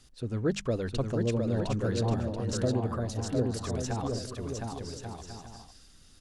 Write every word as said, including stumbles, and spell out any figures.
So the rich brother so took the, the little brother under his arm and started across the fields to his house. To his house. To his house.